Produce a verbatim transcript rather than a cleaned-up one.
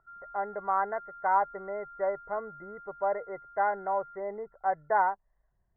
अंडमानक कात मे चैथम द्वीप पर एकटा नौसैनिक अड्डा